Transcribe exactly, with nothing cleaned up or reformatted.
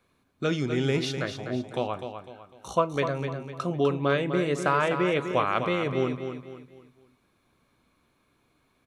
เราอยู่ในเลนส์ไหนขององค์กรค่อนไปทางข้างบนไหมเบ้ซ้ายเบ้ขวาเบ้บน